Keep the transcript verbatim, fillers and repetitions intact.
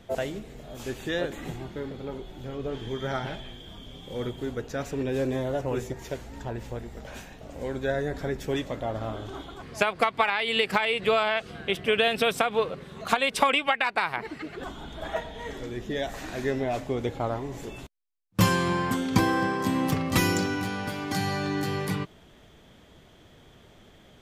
बताइए। देखिए वहाँ पे मतलब इधर उधर घूर रहा है और कोई बच्चा सब नजर नहीं आ रहा, कोई शिक्षक खाली छोरी पटा और जो है यहाँ खाली छोरी पटा रहा है। सबका पढ़ाई लिखाई जो है स्टूडेंट्स सब खाली छोरी पटाता है। तो देखिए आगे मैं आपको दिखा रहा हूँ।